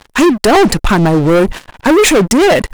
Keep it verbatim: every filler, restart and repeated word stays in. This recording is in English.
I don't, upon my word. I wish I did.